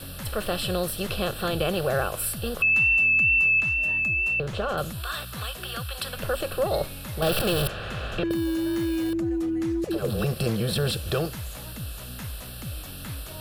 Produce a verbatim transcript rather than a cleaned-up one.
professionals you can't find anywhere else, including your job, but might be open to the perfect role, like me. LinkedIn users don't